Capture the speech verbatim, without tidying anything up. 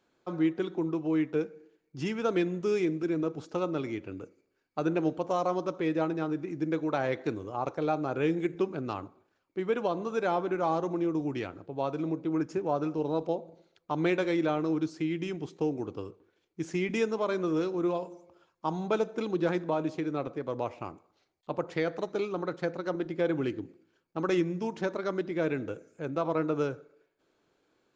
വീട്ടിൽ കൊണ്ടുപോയിട്ട് ജീവിതം എന്ത് എന്തിനെന്ന് പുസ്തകം നൽകിയിട്ടുണ്ട്. അതിൻ്റെ മുപ്പത്താറാമത്തെ പേജാണ് ഞാൻ ഇത് ഇതിൻ്റെ കൂടെ അയക്കുന്നത്. ആർക്കെല്ലാം നരകം കിട്ടും എന്നാണ്. അപ്പോൾ ഇവർ വന്നത് രാവിലെ ഒരു ആറു മണിയോട് കൂടിയാണ്. അപ്പോൾ വാതിൽ മുട്ടി വിളിച്ച് വാതിൽ തുറന്നപ്പോൾ അമ്മയുടെ കയ്യിലാണ് ഒരു സി ഡിയും പുസ്തകവും കൊടുത്തത്. ഈ സി ഡി എന്ന് പറയുന്നത് ഒരു അമ്പലത്തിൽ മുജാഹിദ് ബാലുശ്ശേരി നടത്തിയ പ്രഭാഷണമാണ്. അപ്പോൾ ക്ഷേത്രത്തിൽ നമ്മുടെ ക്ഷേത്ര കമ്മിറ്റിക്കാർ വിളിക്കും. നമ്മുടെ ഹിന്ദു ക്ഷേത്ര കമ്മിറ്റിക്കാരുണ്ട്, എന്താ പറയേണ്ടത്,